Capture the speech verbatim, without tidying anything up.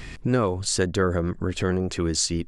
"No," said Durham, returning to his seat.